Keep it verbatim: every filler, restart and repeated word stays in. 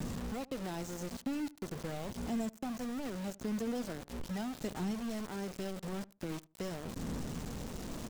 recognizes a change to the build and that something new has been delivered. Note that I B M iBuild Workspace build